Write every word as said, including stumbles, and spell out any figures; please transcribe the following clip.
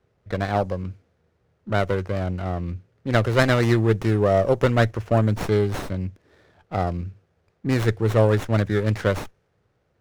an album rather than, um, you know, because I know you would do uh, open mic performances, and um, music was always one of your interests